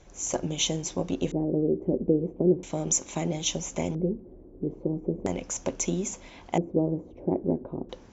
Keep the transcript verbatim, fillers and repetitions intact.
Submissions will be evaluated based on the firm's financial standing, resources and expertise, as well as track record.